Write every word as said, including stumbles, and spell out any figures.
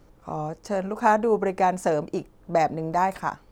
อ๋อเชิญลูกค้าดูบริการเสริมอีกแบบหนึ่งได้ค่ะ